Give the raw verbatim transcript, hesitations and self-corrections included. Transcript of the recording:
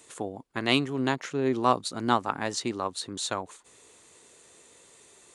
For an angel naturally loves another as he loves himself.